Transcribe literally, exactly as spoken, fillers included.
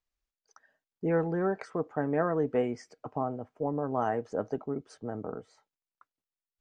Their lyrics were primarily based upon the former lives of the group's members.